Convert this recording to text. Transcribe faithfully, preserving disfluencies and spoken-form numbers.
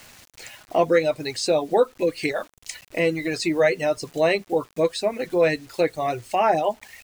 I'll bring up an Excel workbook here, and you're going to see right now it's a blank workbook, so I'm going to go ahead and click on File,